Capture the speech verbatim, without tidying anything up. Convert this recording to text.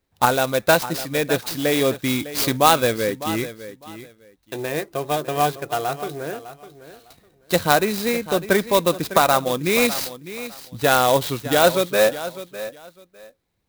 Αλλά μετά στη συνέντευξη λέει ότι σημάδευε εκεί. Ναι, το, βά, το βάζει κατά λάθος, ναι. Και χαρίζει τον τρίποντο της παραμονής για όσους βιάζονται.